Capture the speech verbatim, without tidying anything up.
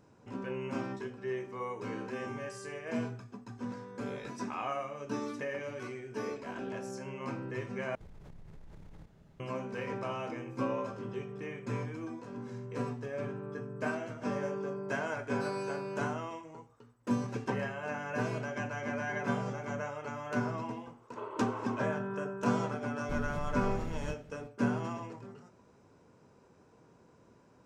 deep enough to dig, but will they miss it? It's hard to tell you they got less than what they've got, what they bargained for. Do do do, yeah, da da da, yeah, da da da da da, yeah, da da da da da da da da da da, yeah, da da da da da da da, yeah, da da.